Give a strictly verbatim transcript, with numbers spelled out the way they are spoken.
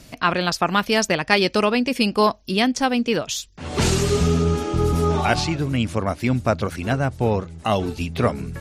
Abren las farmacias de la calle Toro veinticinco y Ancha veintidós. Ha sido una información patrocinada por Auditrom,